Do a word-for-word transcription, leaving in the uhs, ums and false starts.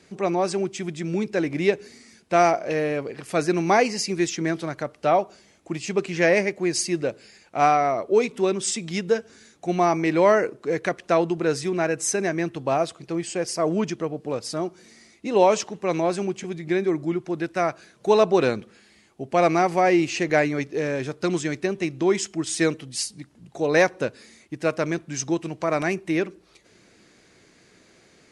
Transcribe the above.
Para nós é um motivo de muita alegria estar é, fazendo mais esse investimento na capital. Curitiba, que já é reconhecida há oito anos seguida como a melhor é, capital do Brasil na área de saneamento básico, então isso é saúde para a população. E, lógico, para nós é um motivo de grande orgulho poder estar colaborando. O Paraná vai chegar em, é, já estamos em oitenta e dois por cento de, de coleta e tratamento do esgoto no Paraná inteiro.